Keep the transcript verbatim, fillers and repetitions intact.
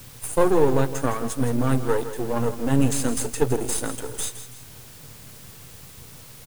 Photoelectrons may migrate to one of many sensitivity centers.